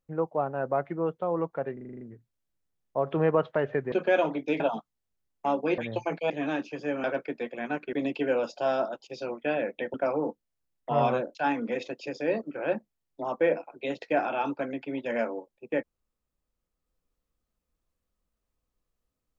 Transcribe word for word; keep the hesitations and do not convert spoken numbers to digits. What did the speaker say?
इन लोग को आना है, बाकी व्यवस्था वो लोग करेंगे और तुम्हें बस पैसे दे तो कह रहा हूँ कि देख रहा हूँ। हाँ वही देने। तो मैं कह रहे ना, अच्छे से मिला करके देख लेना कि पीने की व्यवस्था अच्छे से हो जाए, टेबल का हो, और हाँ चाहे गेस्ट अच्छे से जो है वहाँ पे गेस्ट के आराम करने की भी जगह हो, ठीक है।